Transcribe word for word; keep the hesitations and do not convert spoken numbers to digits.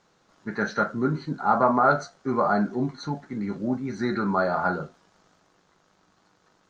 Mit der Stadt München abermals über einen Umzug in die Rudi-Sedlmayer-Halle.